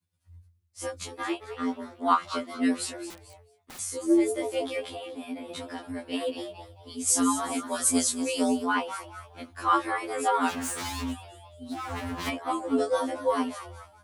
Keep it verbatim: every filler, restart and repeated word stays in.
So tonight I will watch in the nursery. As soon as the figure came in and took up her baby, he saw it was his real wife, and caught her in his arms. You are my own beloved wife.